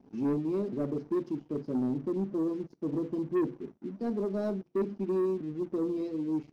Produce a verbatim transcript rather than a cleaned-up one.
ziemię, zabezpieczyć to cementem i położyć z powrotem płyty. I ta droga w tej chwili zupełnie